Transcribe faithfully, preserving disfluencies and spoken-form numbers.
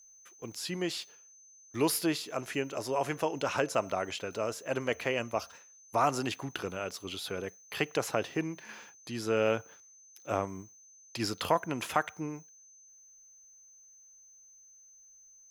und ziemlich lustig an vielen, also auf jeden Fall unterhaltsam dargestellt. Da ist Adam McKay einfach wahnsinnig gut drin als Regisseur. Der kriegt das halt hin, diese, ähm, diese trockenen Fakten